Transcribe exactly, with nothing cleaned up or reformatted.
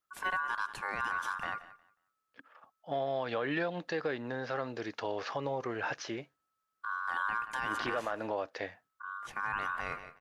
어, 연령대가 있는 사람들이 더 선호를 하지. 인기가 많은 것 같아.